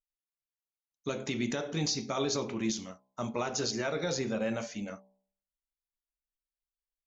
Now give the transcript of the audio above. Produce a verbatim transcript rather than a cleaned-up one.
L'activitat principal és el turisme, amb platges llargues i d'arena fina.